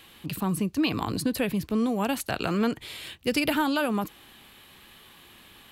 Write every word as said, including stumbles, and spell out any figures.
Det fanns inte med i manus. Nu tror jag det finns på några ställen. Men jag tycker det handlar om att